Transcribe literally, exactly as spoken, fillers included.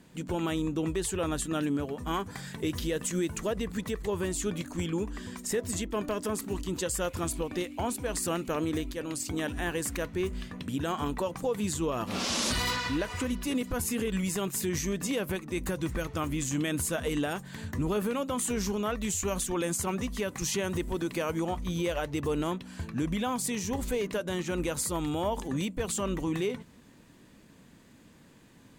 du pont Maïndombe sur la nationale numéro un et qui a tué trois députés provinciaux du Kwilu. Cette jeep en partance pour Kinshasa a transporté onze personnes, parmi lesquelles on signale un rescapé, bilan encore provisoire. L'actualité n'est pas si réluisante ce jeudi avec des cas de perte en vies humaines ça et là. Nous revenons dans ce journal du soir sur l'incendie qui a touché un dépôt de carburant hier à Debonom. Le bilan en ces jours fait état d'un jeune garçon mort, huit personnes brûlées.